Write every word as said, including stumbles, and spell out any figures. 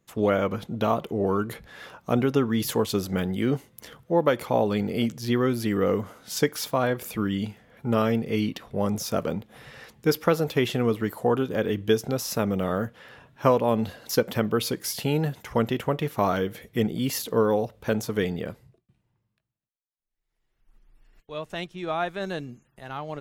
web dot org under the Resources menu, or by calling eight hundred, six five three, nine eight one seven. This presentation was recorded at a business seminar held on September sixteenth, twenty twenty-five in East Earle, Pennsylvania. Well, thank you, Ivan, and, and I want